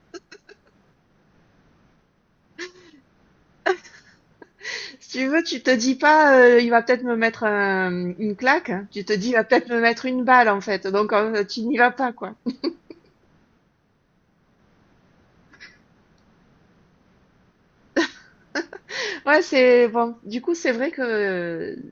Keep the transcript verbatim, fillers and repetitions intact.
Si tu veux, tu te dis pas, euh, il va peut-être me mettre un- une claque. Tu te dis, il va peut-être me mettre une balle, en fait. Donc, euh, tu n'y vas pas, quoi. Ouais, c'est bon. Du coup, c'est vrai que